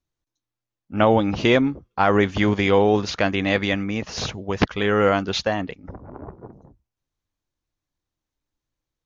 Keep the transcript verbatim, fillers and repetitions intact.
Knowing him, I review the old Scandinavian myths with clearer understanding.